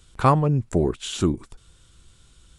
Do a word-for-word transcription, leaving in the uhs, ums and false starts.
Common forsooth.